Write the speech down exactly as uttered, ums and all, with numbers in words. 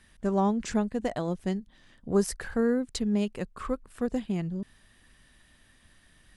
The long trunk of the elephant was curved to make a crook for the handle.